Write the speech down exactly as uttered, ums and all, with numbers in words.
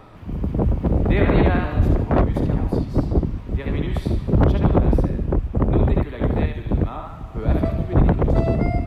Dernière annonce pour le bus quarante-six. Terminus, Château de la Seine. Notez que la grève de demain peut affecter